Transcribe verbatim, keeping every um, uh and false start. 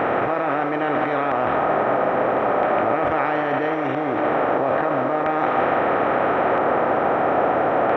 فرغ من القراءة رفع يديه وكبر